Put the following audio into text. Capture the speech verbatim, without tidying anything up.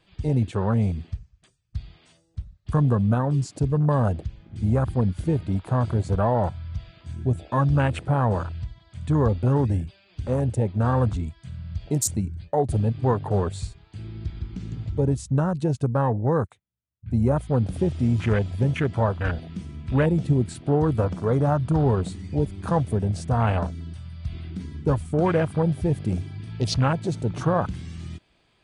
any terrain. From the mountains to the mud, the F one fifty conquers it all. With unmatched power, durability, and technology, it's the ultimate workhorse. But it's not just about work. The F one fifty is your adventure partner, ready to explore the great outdoors with comfort and style. The Ford F one fifty, it's not just a truck,